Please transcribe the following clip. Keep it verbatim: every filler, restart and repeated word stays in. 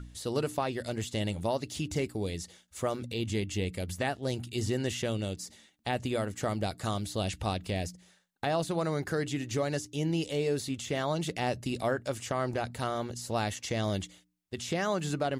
solidify your understanding of all the key takeaways from A J Jacobs. That link is in the show notes at theartofcharm.com slash podcast. I also want to encourage you to join us in the A O C Challenge at theartofcharm.com slash challenge. The challenge is about